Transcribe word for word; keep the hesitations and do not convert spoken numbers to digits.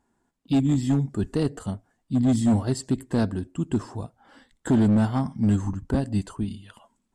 Illusion peut-être, illusion respectable toutefois, que le marin ne voulut pas détruire.